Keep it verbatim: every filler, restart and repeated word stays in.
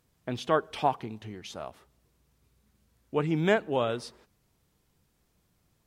and start talking to yourself. What he meant was,